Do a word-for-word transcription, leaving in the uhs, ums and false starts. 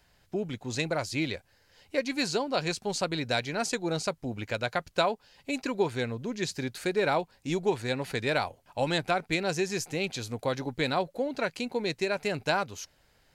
públicos em Brasília e a divisão da responsabilidade na segurança pública da capital entre o governo do Distrito Federal e o governo federal. Aumentar penas existentes no Código Penal contra quem cometer atentados,